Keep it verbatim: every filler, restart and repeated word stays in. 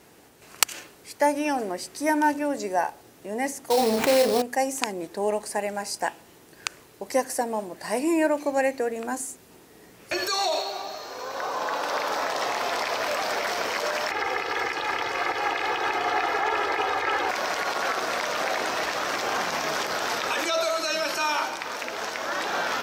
日田祇園の引山行事がユネスコ無形文化遺産に登録されました。お客様も大変喜ばれております。